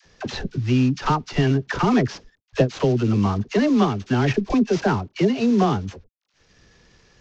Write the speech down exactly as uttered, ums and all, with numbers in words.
the top ten comics that sold in a month. In a month, now I should point this out, in a month,